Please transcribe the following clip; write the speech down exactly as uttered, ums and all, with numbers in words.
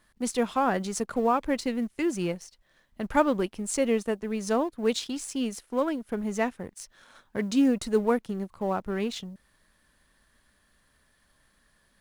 Mister Hodge is a cooperative enthusiast, and probably considers that the result which he sees flowing from his efforts are due to the working of cooperation.